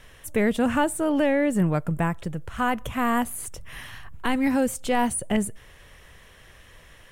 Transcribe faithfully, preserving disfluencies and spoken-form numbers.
Spiritual hustlers, and welcome back to the podcast. I'm your host, Jess. As